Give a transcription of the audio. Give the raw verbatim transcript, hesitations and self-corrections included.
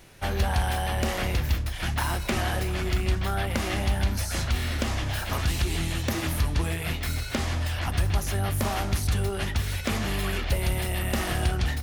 Alive, I got it in my hands. I'll make it in a different way. I make myself understood in the end.